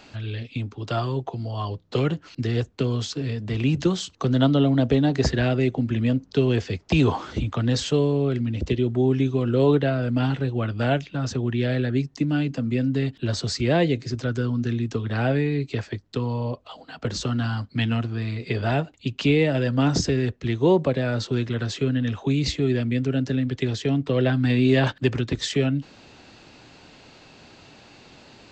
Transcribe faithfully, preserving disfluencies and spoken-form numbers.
el imputado como autor de estos eh, delitos, condenándolo a una pena que será de cumplimiento efectivo. Y con eso el Ministerio Público logra además resguardar la seguridad de la víctima y también de la sociedad, ya que se trata de un delito grave que afectó a una persona menor de edad y que además se desplegó para su declaración en el juicio y también durante la investigación todas las medidas de protección